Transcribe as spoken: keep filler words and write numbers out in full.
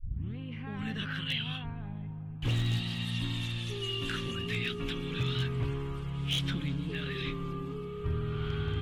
俺だからよ。これでやっと俺は一人になれる。